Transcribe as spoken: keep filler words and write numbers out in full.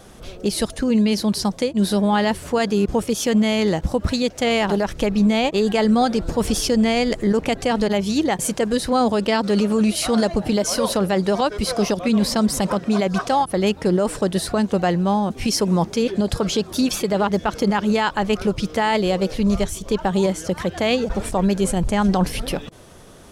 et surtout une maison de santé. Nous aurons à la fois des professionnels propriétaires de leur cabinet et également des professionnels locataires de la ville. C'est un besoin au regard de l'évolution de la population sur le Val d'Europe, puisqu'aujourd'hui nous sommes cinquante mille habitants. Il fallait que l'offre de soins globalement puisse augmenter. Notre objectif, c'est d'avoir des partenariats avec l'hôpital et avec l'université Paris-Est Créteil pour former des internes dans le futur.